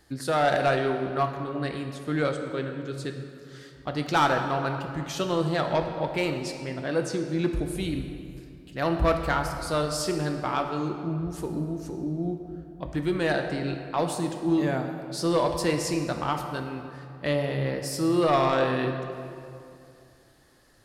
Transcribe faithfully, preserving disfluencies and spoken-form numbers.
så er der jo nok nogle af ens følgere, som går ind og lytter til den. Og det er klart, at når man kan bygge sådan noget her op organisk med en relativt lille profil, kan lave en podcast, og så simpelthen bare ved uge for uge for uge, og blive ved med at dele afsnit ud, ja. Sidde og optage sent om aftenen, øh, sidde og øh,